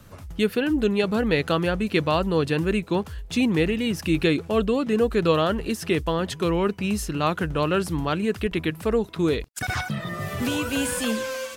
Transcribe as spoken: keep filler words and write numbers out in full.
ये फिल्म दुनिया भर में कामयाबी के बाद नौ जनवरी को चीन में रिलीज की गई और दो दिनों के दौरान इसके पाँच करोड़ तीस लाख डॉलर्स मालियत के टिकट फरोख्त हुए। B B C